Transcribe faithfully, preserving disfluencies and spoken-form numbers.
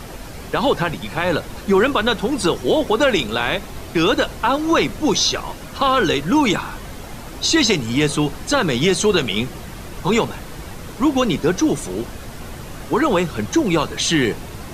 然后他离开了，有人把那童子活活的领来，得的安慰不小。哈利路亚！谢谢你，耶稣，赞美耶稣的名。朋友们，如果你得祝福，我认为很重要的是，